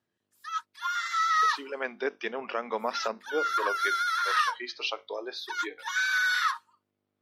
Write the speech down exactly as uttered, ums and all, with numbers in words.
Posiblemente tiene un rango más amplio de lo que los registros actuales sugieren.